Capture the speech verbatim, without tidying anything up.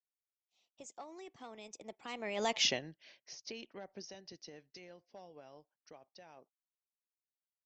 His only opponent in the primary election, State Representative Dale Folwell, dropped out.